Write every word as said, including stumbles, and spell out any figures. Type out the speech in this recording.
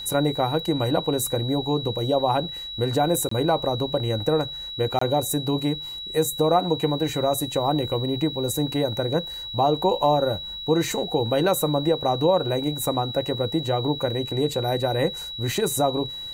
मिश्रा ने कहा कि महिला पुलिसकर्मियों को दोपहिया वाहन मिल जाने से महिला अपराधों पर नियंत्रण में कारगर सिद्ध होगी। इस दौरान मुख्यमंत्री शिवराज सिंह चौहान ने कम्युनिटी पुलिसिंग के अंतर्गत बालकों और पुरुषों को महिला संबंधी अपराधों और लैंगिक समानता के प्रति जागरूक करने के लिए चलाए जा रहे विशेष जागरूक